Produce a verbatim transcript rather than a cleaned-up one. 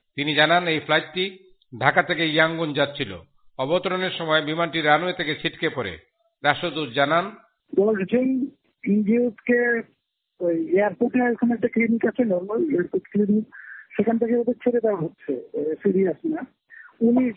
তিনি জানান, এই ফ্লাইটটি ঢাকা থেকে ইয়াঙ্গুন যাচ্ছিল। অবতরণের সময় বিমানটি রানওয়ে থেকে ছিটকে পড়ে। রাষ্ট্রদূত জানান, এয়ারপোর্টে এখানে একটা ক্লিনিক আছে, নর্মাল এয়ারপোর্ট ক্লিনিক, সেখান থেকে ওদের ছেড়ে দেওয়া হচ্ছে, সিরিয়াস না। উনি